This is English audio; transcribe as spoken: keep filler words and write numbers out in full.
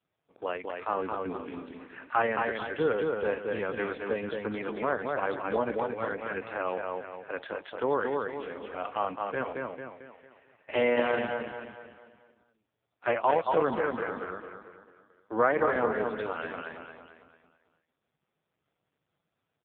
like Hollywood movies. I understood that, you know, there was things for me to learn. So I wanted to learn how to tell, how to tell stories uh, on film. And I also remember, right around this time,